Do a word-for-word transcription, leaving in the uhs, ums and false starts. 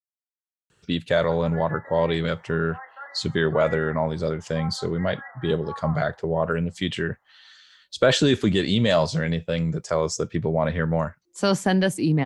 beef cattle and water quality after severe weather and all these other things. So we might be able to come back to water in the future, especially if we get emails or anything that tell us that people want to hear more. So send us email.